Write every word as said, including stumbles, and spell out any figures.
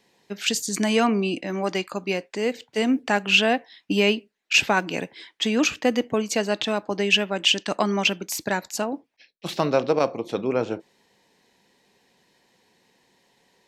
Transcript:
wszyscy znajomi młodej kobiety, w tym także jej szwagier. Czy już wtedy policja zaczęła podejrzewać, że to on może być sprawcą? To standardowa procedura, że